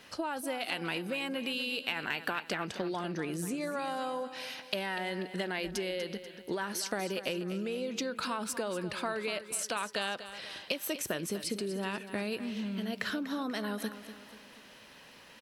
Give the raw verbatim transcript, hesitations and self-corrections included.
closet and my vanity, and I got down to laundry zero. And then I did last Friday a major Costco and Target stock up. It's expensive to do that, right? Mm-hmm. And I come home and I was like,